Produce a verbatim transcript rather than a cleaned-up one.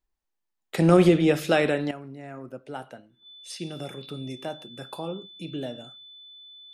Que no hi havia flaire nyeu-nyeu de plàtan, sinó de rotunditat de col i bleda.